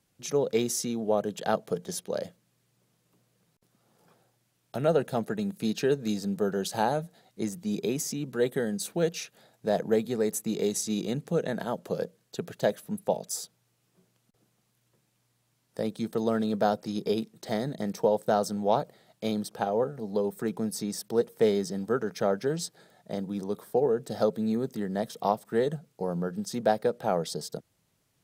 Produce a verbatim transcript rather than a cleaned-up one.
digital A C wattage output display. Another comforting feature these inverters have is the A C breaker and switch that regulates the A C input and output to protect from faults. Thank you for learning about the eight, ten, and twelve thousand watt Ames Power low-frequency split-phase inverter chargers, and we look forward to helping you with your next off-grid or emergency backup power system.